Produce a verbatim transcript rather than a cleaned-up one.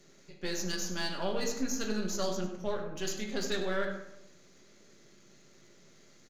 Businessmen always consider themselves important just because they wear